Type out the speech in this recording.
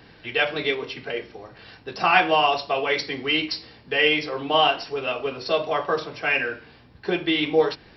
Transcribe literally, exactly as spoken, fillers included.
You definitely get what you pay for. The time lost by wasting weeks, days, or months with a, with a subpar personal trainer could be more